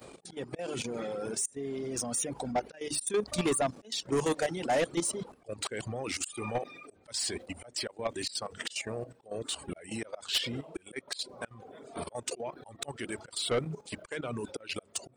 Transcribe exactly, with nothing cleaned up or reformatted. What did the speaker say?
qui héberge euh, ces anciens combattants et ceux qui les empêchent de regagner la R D C. Contrairement justement au passé, il va y avoir des sanctions contre la hiérarchie de l'ex M vingt-trois en tant que des personnes qui prennent en otage la troupe